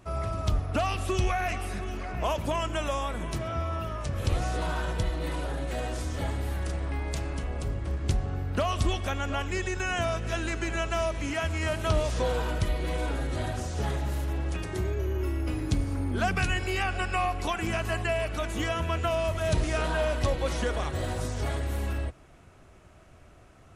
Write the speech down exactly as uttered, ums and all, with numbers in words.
Those who wait upon the Lord. Those who can ananini na kalibina na biani na go. Lebanoni na no Korea na de ko tiama no be biane ko bosheba.